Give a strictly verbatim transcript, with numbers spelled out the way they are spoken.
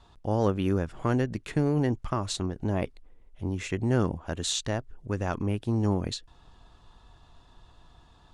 All of you have hunted the coon and possum at night, and you should know how to step without making noise.